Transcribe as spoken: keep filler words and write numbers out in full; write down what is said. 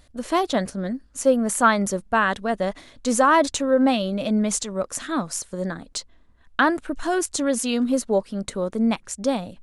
The fair gentleman, seeing the signs of bad weather, desired to remain in Mister Rook's house for the night, and proposed to resume his walking tour the next day,